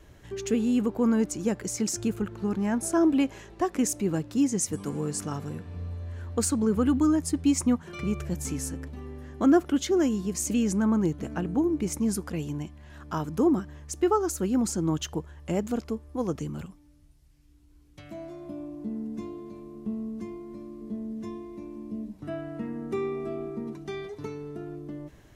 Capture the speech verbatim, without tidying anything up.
що її виконують як сільські фольклорні ансамблі, так і співаки зі світовою славою. Особливо любила цю пісню Квітка Цісик. Вона включила її в свій знаменитий альбом «Пісні з України», а вдома співала своєму синочку Едварду Володимиру.